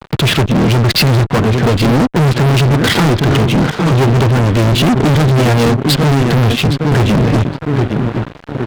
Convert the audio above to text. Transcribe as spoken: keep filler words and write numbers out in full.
ktoś rodziny, żeby chcieli zakładać rodziny, umożliwienie, żeby trwały w tych rodzinach, chodzi o budowanie więzi i rozwijanie wspólnej intymności rodziny.